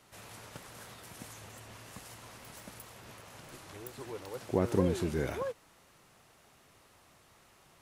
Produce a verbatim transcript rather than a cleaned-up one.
Cuatro meses de edad.